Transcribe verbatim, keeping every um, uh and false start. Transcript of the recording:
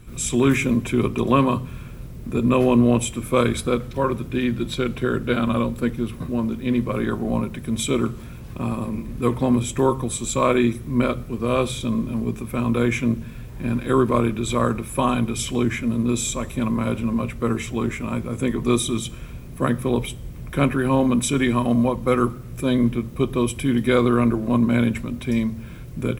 solution to a dilemma that no one wants to face. That part of the deed that said tear it down, I don't think is one that anybody ever wanted to consider. Um, the Oklahoma Historical Society met with us and, and with the foundation, and everybody desired to find a solution. And this, I can't imagine a much better solution. I, I think of this as Frank Phillips country home and city home. What better thing to put those two together under one management team that